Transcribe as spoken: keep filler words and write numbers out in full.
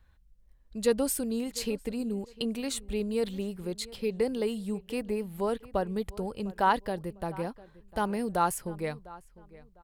ਜਦੋਂ ਸੁਨੀਲ ਛੇਤਰੀ ਨੂੰ English premier league ਵਿੱਚ ਖੇਡਣ ਲਈ ਯੂਕੇ ਦੇ ਵਰਕ ਪਰਮਿਟ ਤੋਂ ਇਨਕਾਰ ਕਰ ਦਿੱਤਾ ਗਿਆ ਤਾਂ ਮੈਂ ਉਦਾਸ ਹੋ ਗਿਆ।